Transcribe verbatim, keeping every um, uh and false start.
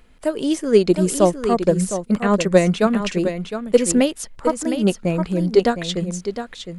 So easily did he solve problems in algebra and geometry that his mates promptly nicknamed him Deductions.